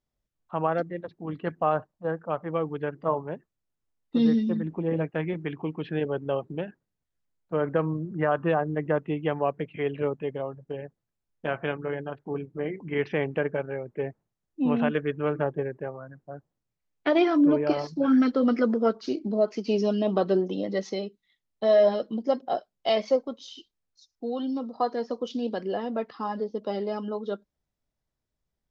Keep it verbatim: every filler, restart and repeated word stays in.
हमारा भी ना स्कूल के पास से काफी बार गुजरता हूँ मैं। तो देख के हम्म। बिल्कुल यही लगता है कि बिल्कुल कुछ नहीं बदला उसमें। तो एकदम यादें आने लग जाती है कि हम वहाँ पे खेल रहे होते हैं ग्राउंड पे, या फिर हम लोग है ना स्कूल में गेट से एंटर कर रहे होते हैं। वो हम्म। सारे विजुअल्स आते रहते हैं हमारे पास। अरे हम तो लोग के या स्कूल में तो मतलब बहुत ची, बहुत सी चीजें हमने बदल दी है। जैसे आ, मतलब अ, ऐसे कुछ स्कूल में बहुत ऐसा कुछ नहीं बदला है, बट हाँ जैसे पहले हम लोग जब